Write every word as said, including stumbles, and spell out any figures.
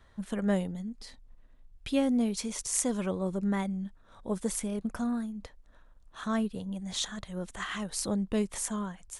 For a moment, Pierre noticed several other men of the same kind, hiding in the shadow of the house on both sides.